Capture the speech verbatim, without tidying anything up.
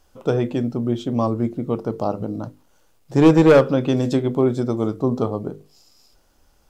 সপ্তাহে কিন্তু বেশি মাল বিক্রি করতে পারবেন না। ধীরে ধীরে আপনাকে নিজেকে পরিচিত করে তুলতে হবে।